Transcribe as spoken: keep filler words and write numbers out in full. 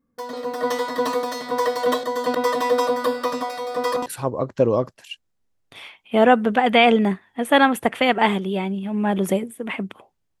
صحاب اكتر واكتر. يا رب بقى دعيلنا، بس انا مستكفيه باهلي يعني، هم لذاذ بحبهم.